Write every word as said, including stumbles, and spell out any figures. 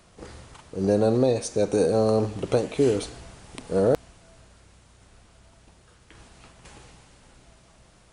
and then unmask at the um, the paint cures. All right.